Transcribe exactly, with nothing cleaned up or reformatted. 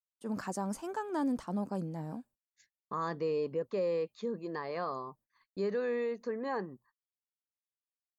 좀 가장 생각나는 단어가 있나요? 아 네. 몇 개 기억이 나요. 예를 들면